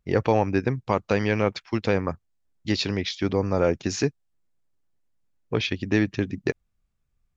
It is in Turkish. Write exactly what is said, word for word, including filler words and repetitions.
Yapamam dedim. Part time yerine artık full time'a geçirmek istiyordu onlar herkesi. O şekilde bitirdik.